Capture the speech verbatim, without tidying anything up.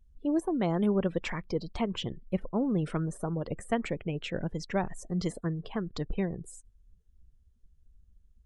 He was a man who would have attracted attention, if only from the somewhat eccentric nature of his dress and his unkempt appearance.